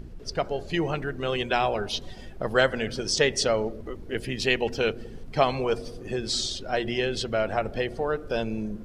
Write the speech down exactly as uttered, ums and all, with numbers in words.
It's a couple few hundred million dollars of revenue to the state. So if he's able to come with his ideas about how to pay for it, then